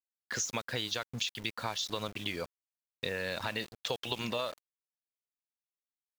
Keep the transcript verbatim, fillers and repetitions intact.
kısma kayacakmış gibi karşılanabiliyor. Ee, hani toplumda